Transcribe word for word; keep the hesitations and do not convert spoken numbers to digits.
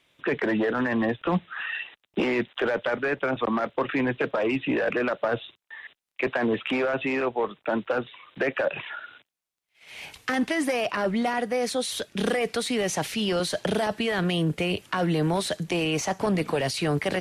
que creyeron en esto y tratar de transformar por fin este país y darle la paz que tan esquiva ha sido por tantas décadas. Antes de hablar de esos retos y desafíos, rápidamente hablemos de esa condecoración que